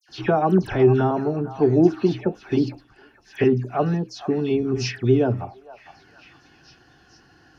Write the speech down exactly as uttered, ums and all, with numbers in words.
Anteilnahme und beruflicher Pflicht fällt Anne zunehmend schwerer.